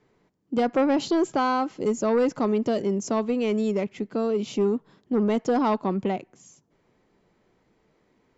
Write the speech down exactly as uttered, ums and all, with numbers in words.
Their professional staff is always committed in solving any electrical issue no matter how complex